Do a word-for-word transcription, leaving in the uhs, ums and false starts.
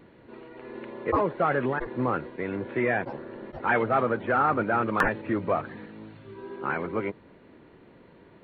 It all started last month in Seattle. I was out of a job and down to my last few bucks. I was looking